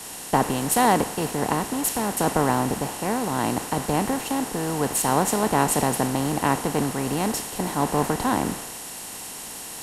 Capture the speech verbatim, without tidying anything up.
That being said, if your acne sprouts up around the hairline, a dandruff shampoo with salicylic acid as the main active ingredient can help over time.